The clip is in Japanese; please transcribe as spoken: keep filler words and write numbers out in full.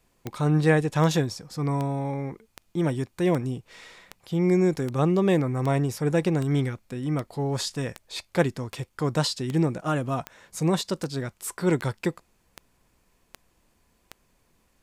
を感じられて楽しいんですよ。その今言ったようにキングヌーというバンド名の名前にそれだけの意味があって、今こうしてしっかりと結果を出しているのであれば、その人たちが作る楽曲